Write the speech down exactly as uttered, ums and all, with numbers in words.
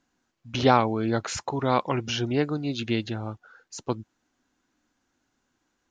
Biały, jak skóra olbrzymiego niedźwiedzia, spod